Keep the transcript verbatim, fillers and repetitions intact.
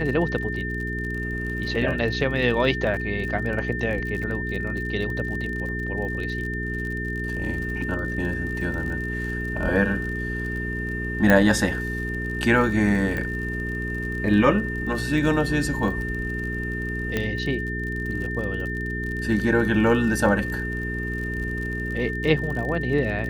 gente le gusta Putin. Y sería claro. un deseo medio egoísta que cambiar a la gente que no le, que no le, que le gusta Putin por, por vos, porque sí. Sí, no, tiene sentido también. A ver, mira, ya sé. Quiero que... ¿El LOL? No sé si conoces ese juego. Eh, sí, y lo juego yo. Sí, quiero que el LOL desaparezca. Eh, es una buena idea, eh.